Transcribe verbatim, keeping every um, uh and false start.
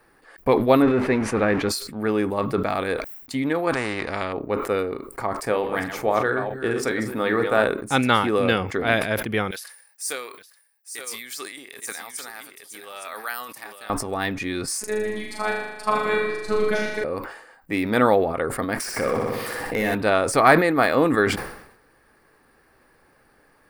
But one of the things that I just really loved about it, do you know what a uh, what the cocktail ranch water is? Are you familiar with that? It's I'm not, no, drink. I, I have to be honest. So it's usually, it's, it's an ounce and a half of tequila, around half an ounce of lime juice, and you top it to the mineral water from Mexico. And uh, so I made my own version.